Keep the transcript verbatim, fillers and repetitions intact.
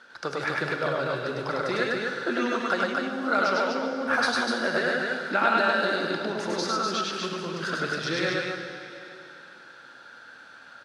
التضييع كما اللغة الديمقراطية اللي هو نقيم ونراجعوا ونحسنوا من الأداء لعل تكون فرصة باش نشوفوا الانتخابات الجاية